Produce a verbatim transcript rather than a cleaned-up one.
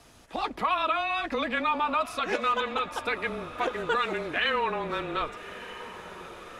Pork product, licking on my nuts, sucking on them nuts, sucking, fucking grinding down on them nuts.